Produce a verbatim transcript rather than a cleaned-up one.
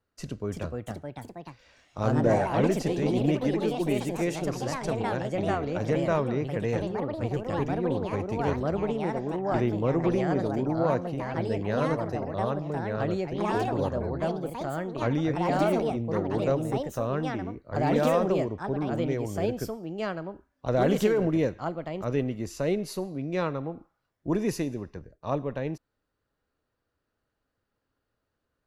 அழிச்சிட்டு போயிட்டாங்க. அந்த அழிச்சிட்டு இன்னைக்கு இருக்கக்கூடிய எஜுகேஷன் சிஸ்டம்ல அஜெண்டாவிலேயே கிடையாது. மிகப்பெரிய ஒரு பைத்தியம். மறுபடியும் இதை மறுபடியும் இதை உருவாக்கி அந்த ஞானத்தை ஆன்ம ஞானத்தை அழியக்கூடிய இந்த உடம்பு தாண்டி அழியாத ஒரு பொருள் சயின்ஸும் விஞ்ஞானமும் அதை அழிக்கவே முடியாது. அதை இன்னைக்கு சயின்ஸும் விஞ்ஞானமும் உறுதி செய்து விட்டது. Albert Einstein